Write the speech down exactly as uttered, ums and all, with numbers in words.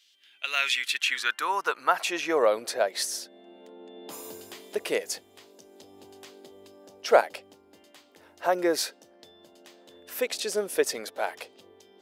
Allows you to choose a door that matches your own tastes. The kit. Track. Hangers. Fixtures and fittings pack.